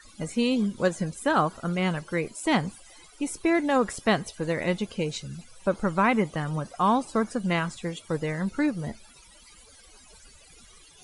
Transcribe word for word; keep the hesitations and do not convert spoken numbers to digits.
As he was himself a man of great sense, he spared no expense for their education, but provided them with all sorts of masters for their improvement.